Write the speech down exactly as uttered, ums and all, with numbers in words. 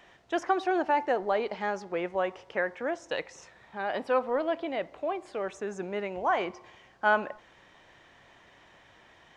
just comes from the fact that light has wave-like characteristics. Uh, and so if we're looking at point sources emitting light, um,